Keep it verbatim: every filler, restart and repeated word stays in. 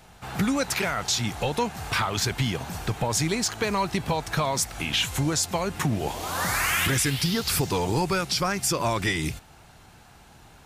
Blutgrätschi oder Pausenbier. Der Basilisk-Penalty-Podcast ist Fußball pur. Präsentiert von der Robert Schweitzer A G.